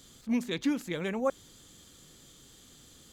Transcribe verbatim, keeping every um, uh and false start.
มึงเสียชื่อเสียงเลยนะเว้ย